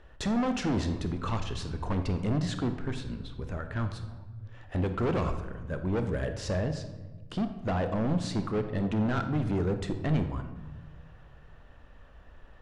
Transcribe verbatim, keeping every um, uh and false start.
Too much reason to be cautious of acquainting indiscreet persons with our counsel. And a good author that we have read says, "Keep thy own secret and do not reveal it to anyone."